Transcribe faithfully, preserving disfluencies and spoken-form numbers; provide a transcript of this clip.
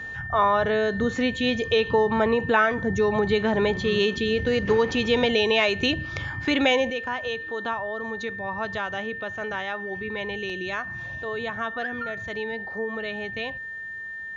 और दूसरी चीज़ एक मनी प्लांट जो मुझे घर में चाहिए चाहिए तो ये दो चीज़ें मैं लेने आई थी। फिर मैंने देखा एक पौधा और मुझे बहुत ज़्यादा ही पसंद आया, वो भी मैंने ले लिया। तो यहाँ पर हम नर्सरी में घूम रहे थे।